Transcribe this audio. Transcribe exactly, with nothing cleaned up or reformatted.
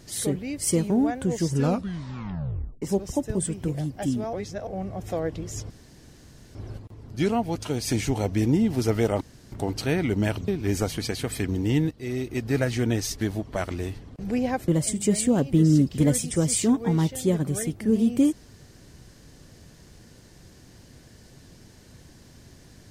se seront toujours là, vos propres autorités. Durant votre séjour à Béni, vous avez rencontré le maire, les associations féminines et, et de la jeunesse. Pouvez-vous parler de la situation à Béni, de la situation en matière de sécurité?